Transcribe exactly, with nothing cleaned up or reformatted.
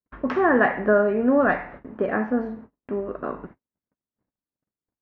okay lah like the you know like they ask us do um